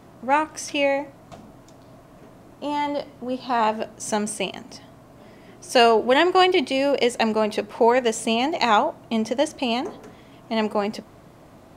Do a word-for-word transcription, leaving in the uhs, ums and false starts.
rocks here, and we have some sand. So what I'm going to do is I'm going to pour the sand out into this pan, and I'm going to